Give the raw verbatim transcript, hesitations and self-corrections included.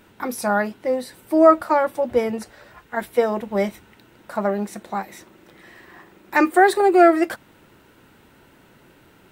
I'm sorry, those four colorful bins are filled with coloring supplies. I'm first going to go over the